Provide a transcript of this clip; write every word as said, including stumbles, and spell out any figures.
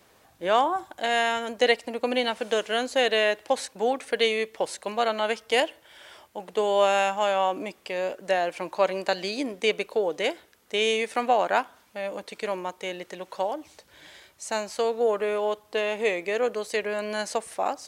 Ja, eh, direkt när du kommer innanför dörren så är det ett påskbord, för det är ju påsk om bara några veckor. Och då eh, har jag mycket där från Karin Dahlin, D B K D. Det är ju från Vara eh, och jag tycker om att det är lite lokalt. Sen så går du åt eh, höger och då ser du en soffa